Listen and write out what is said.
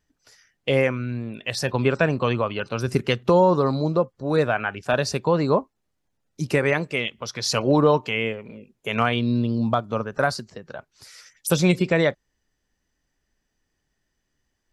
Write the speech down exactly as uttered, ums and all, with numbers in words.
eh, se conviertan en código abierto. Es decir, que todo el mundo pueda analizar ese código y que vean que, pues, que es seguro, que, que no hay ningún backdoor detrás, etcétera. Esto significaría